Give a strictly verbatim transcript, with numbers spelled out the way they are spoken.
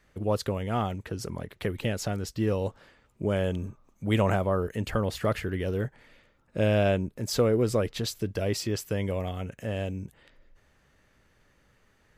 what's going on, because I'm like, okay, we can't sign this deal when we don't have our internal structure together. And and so it was like just the diciest thing going on. And